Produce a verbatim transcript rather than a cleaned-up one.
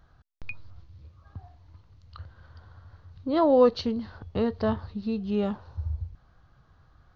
не очень это еде